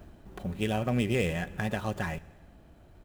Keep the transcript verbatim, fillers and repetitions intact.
ผมคิดแล้วต้องมีพี่เอ๋น่าจะเข้าใจ